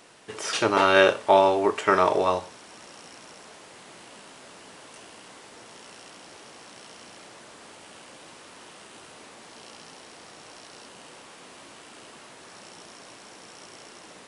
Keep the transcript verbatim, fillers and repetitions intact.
it's gonna all turn out well.